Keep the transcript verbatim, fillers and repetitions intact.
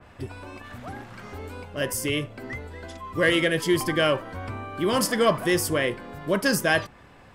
Let's see. Where are you gonna choose to go? He wants to go up this way. What does that...